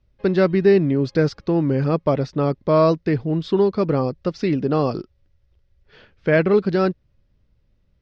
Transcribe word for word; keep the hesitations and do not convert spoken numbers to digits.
ਪੰਜਾਬੀ ਦੇ news desk ਤੋਂ ਮੈਂ ਹਾਂ ਪਾਰਸ ਨਾਗਪਾਲ ਤੇ ਹੁਣ ਸੁਣੋ ਖਬਰਾਂ ਤਫਸੀਲ ਦੇ ਨਾਲ। ਫੈਡਰਲ ਖਜ਼ਾਨ